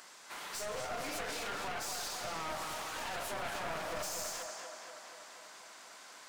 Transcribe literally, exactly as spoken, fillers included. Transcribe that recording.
So a few requests, uh, I had a format requests.